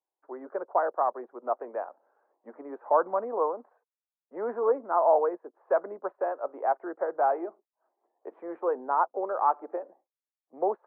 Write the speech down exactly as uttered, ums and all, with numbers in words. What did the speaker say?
where you can acquire properties with nothing down. You can use hard money loans. Usually, not always, it's seventy percent of the after repaired value. It's usually not owner occupant. Most